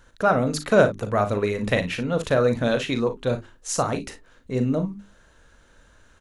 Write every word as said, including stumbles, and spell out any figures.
Clarence curbed the brotherly intention of telling her she looked a sight in them.